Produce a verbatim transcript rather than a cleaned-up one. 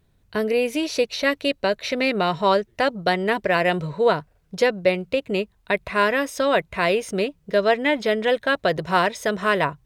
अंग्रेज़ी शिक्षा के पक्ष में माहौल तब बनना प्रारंभ हुआ, जब बेंटिक ने अठारह सौ अट्ठाईस में गवर्नर जनरल का पदभार संभाला।